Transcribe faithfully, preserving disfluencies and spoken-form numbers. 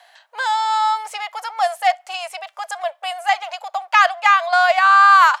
มึงชีวิตกูจะเหมือนเศรษฐีชีวิตกูจะเหมือนปรินเซสอย่างที่กูต้องการทุกอย่างเลยอะ